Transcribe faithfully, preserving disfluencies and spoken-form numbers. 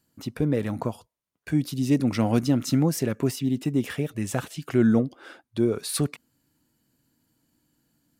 un petit peu, mais elle est encore peu utilisée, donc j'en redis un petit mot, c'est la possibilité d'écrire des articles longs de sauter